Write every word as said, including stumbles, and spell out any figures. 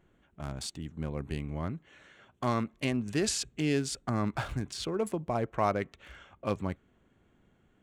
uh, Steve Miller being one. Um, and this is, um, it's sort of a byproduct of my